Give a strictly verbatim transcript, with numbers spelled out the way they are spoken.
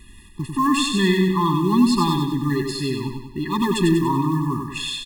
The first name on one side of the Great Seal, the other two on the reverse.